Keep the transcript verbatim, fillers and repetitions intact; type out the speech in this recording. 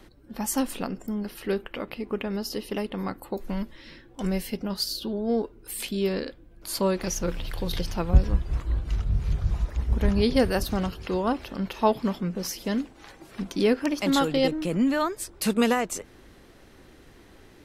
Wasserpflanzen gepflückt. Okay, gut, dann müsste ich vielleicht noch mal gucken. Und mir fehlt noch so viel Zeug. Das ist wirklich gruselig teilweise. Gut, dann gehe ich jetzt erstmal nach dort und tauche noch ein bisschen. Mit ihr kann ich dann mal reden. Kennen wir uns? Tut mir leid.